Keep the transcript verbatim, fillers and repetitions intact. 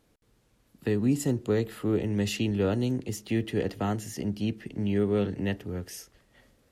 The recent breakthrough in machine learning is due to advances in deep neural networks.